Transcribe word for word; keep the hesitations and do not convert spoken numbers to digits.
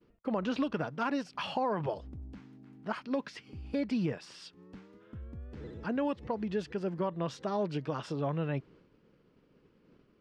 Come on, just look at that. That is horrible. That looks hideous. I know it's probably just because I've got nostalgia glasses on and I